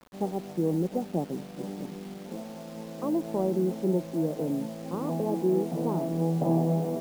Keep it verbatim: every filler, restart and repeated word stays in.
Kooperation mit der Fernsehstiftung. Alle Folgen findet ihr im A R D Sound.